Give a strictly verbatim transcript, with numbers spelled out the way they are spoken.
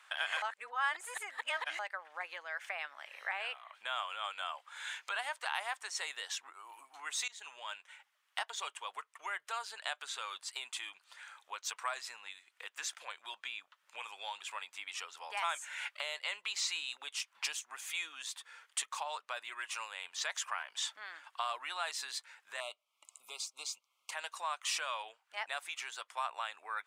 This isn't like a regular family, right? No, no, no, no. But I have to, I have to say this. We're season one, episode twelve. We're, we're a dozen episodes into what surprisingly, at this point, will be one of the longest-running T V shows of all yes. time. And N B C, which just refused to call it by the original name, Sex Crimes, hmm. uh, realizes that this this ten o'clock show yep. now features a plot line where a